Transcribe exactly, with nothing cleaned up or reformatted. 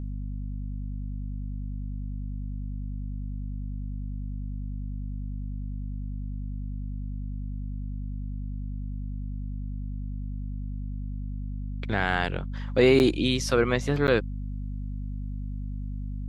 Claro. Oye, y y sobre me decías lo de